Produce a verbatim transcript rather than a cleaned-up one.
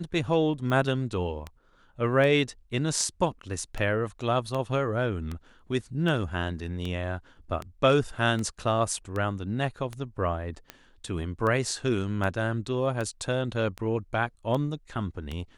And behold Madame Dor, arrayed in a spotless pair of gloves of her own, with no hand in the air, but both hands clasped round the neck of the bride, to embrace whom Madame Dor has turned her broad back on the company